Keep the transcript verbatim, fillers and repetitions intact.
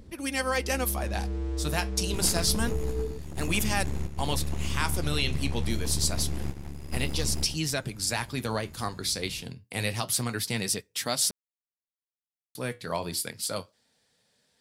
Did we never identify that? So that team assessment, and we've had almost half a million people do this assessment, and it just tees up exactly the right conversation, and it helps them understand, is it trust, conflict, or all these things. So